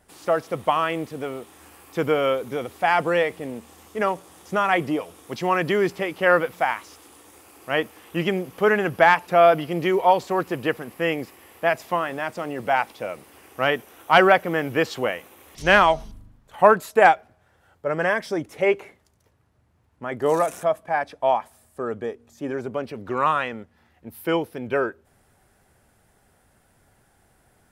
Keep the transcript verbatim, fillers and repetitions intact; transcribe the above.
starts to bind to the, to the, to the fabric, and you know, it's not ideal. What you want to do is take care of it fast, right? You can put it in a bathtub, you can do all sorts of different things. That's fine, that's on your bathtub, right? I recommend this way. Now, hard step, but I'm gonna actually take my GoRuck Tough Patch off for a bit. See, there's a bunch of grime and filth and dirt.